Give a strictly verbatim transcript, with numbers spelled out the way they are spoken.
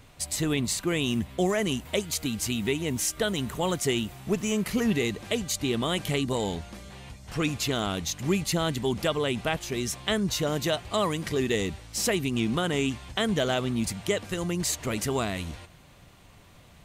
two inch screen or any H D T V in stunning quality with the included H D M I cable. Pre-charged, rechargeable double A batteries and charger are included, saving you money and allowing you to get filming straight away.